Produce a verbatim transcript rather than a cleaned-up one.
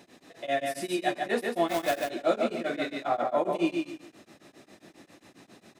and see at this point that the O D, uh, O D